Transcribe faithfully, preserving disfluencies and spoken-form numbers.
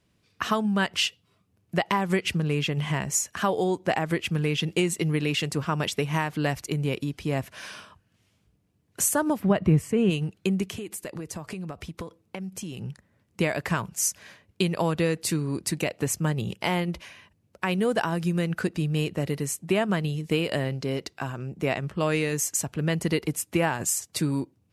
how much the average Malaysian has, how old the average Malaysian is in relation to how much they have left in their E P F. Some of what they're saying indicates that we're talking about people emptying their accounts in order to, to get this money. And I know the argument could be made that it is their money, they earned it, um, their employers supplemented it, it's theirs to